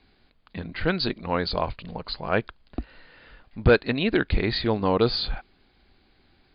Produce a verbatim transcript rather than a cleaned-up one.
intrinsic noise often looks like. But in either case, you'll notice